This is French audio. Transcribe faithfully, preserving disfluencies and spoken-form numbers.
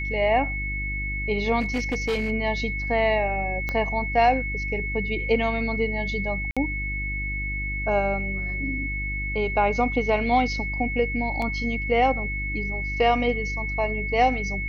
claire. Et les gens disent que c'est une énergie très, euh, très rentable parce qu'elle produit énormément d'énergie d'un coup. Euh, et par exemple, les Allemands, ils sont complètement anti-nucléaires, donc ils ont fermé des centrales nucléaires, mais ils n'ont